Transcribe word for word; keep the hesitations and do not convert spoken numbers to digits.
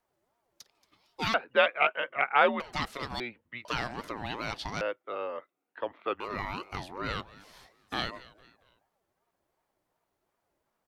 Yeah, that I, I, I would definitely be down with a rematch of that uh, come February. As well. Um,